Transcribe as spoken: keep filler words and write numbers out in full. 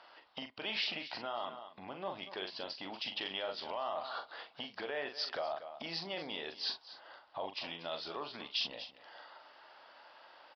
I prišli k nám mnohí kresťanskí učitelia z Vlách, i Grécka, i z Nemiec a učili nás rozlične.